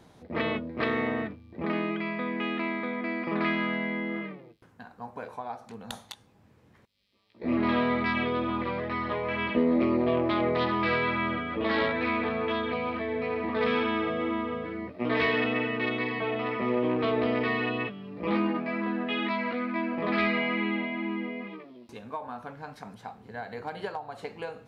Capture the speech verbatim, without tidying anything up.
ลองเปิดคอรัสดูนะครับเสียงก็ออกมาค่อนข้างฉ่ำๆใช่ได้เดี๋ยวคราวนี้จะลองมาเช็คเรื่อง